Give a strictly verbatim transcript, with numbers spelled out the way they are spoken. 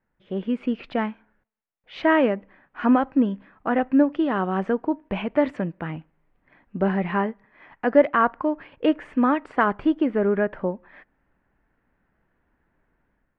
یہی سیکھ جائیں۔ شاید ہم اپنی اور اپنوں کی آوازوں کو بہتر سن پائیں۔ بہرحال اگر آپ کو ایک سمارٹ ساتھی کی ضرورت ہو